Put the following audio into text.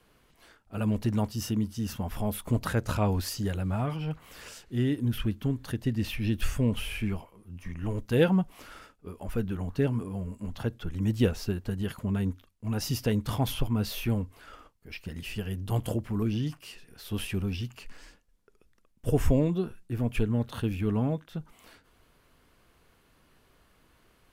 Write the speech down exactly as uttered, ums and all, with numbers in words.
La montée de l'antisémitisme en France qu'on traitera aussi à la marge. Et nous souhaitons traiter des sujets de fond sur du long terme. Euh, en fait, de long terme, on, on traite l'immédiat. C'est-à-dire qu'on a une, on assiste à une transformation que je qualifierais d'anthropologique, sociologique, profonde, éventuellement très violente,